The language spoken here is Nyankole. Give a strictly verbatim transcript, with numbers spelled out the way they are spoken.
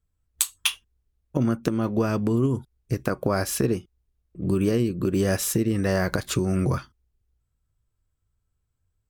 Omutima gwa buru etakwatsire guri ahaiguru ya sirinda ya kacungwa.